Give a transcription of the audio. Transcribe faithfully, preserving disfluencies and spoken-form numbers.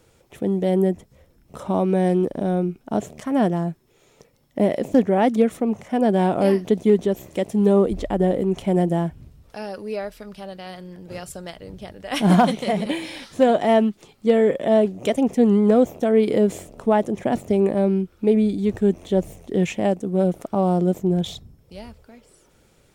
Twin Bandit kommen ähm, aus Kanada. Uh, is it right? You're from Canada, or yeah. did you just get to know each other in Canada? Uh, we are from Canada, and we also met in Canada. Okay. So um, your uh, getting to know story is quite interesting. Um, maybe you could just uh, share it with our listeners. Yeah, of course.